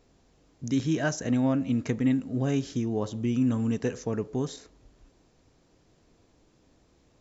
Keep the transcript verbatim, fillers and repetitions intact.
Did he ask anyone in cabinet why he was being nominated for the post